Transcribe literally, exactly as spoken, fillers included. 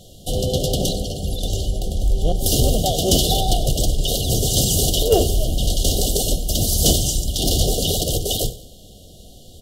What, what about this?